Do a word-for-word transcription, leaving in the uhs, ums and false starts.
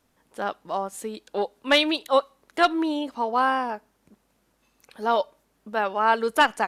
จะบอซีโอไม่มีโอก็มีเพราะว่าเราแบบว่ารู้จักจาก